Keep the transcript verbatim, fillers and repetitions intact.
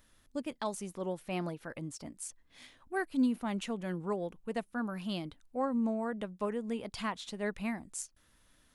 Look at Elsie's little family, for instance. Where can you find children ruled with a firmer hand or more devotedly attached to their parents?